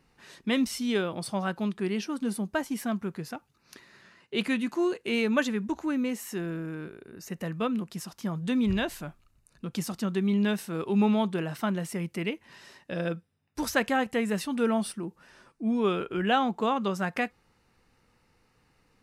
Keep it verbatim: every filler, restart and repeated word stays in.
même si euh, on se rendra compte que les choses ne sont pas si simples que ça. Et que du coup, et moi j'avais beaucoup aimé ce, cet album, donc qui est sorti en deux mille neuf, donc qui est sorti en deux mille neuf euh, au moment de la fin de la série télé, euh, pour sa caractérisation de Lancelot, où euh, là encore, dans un cas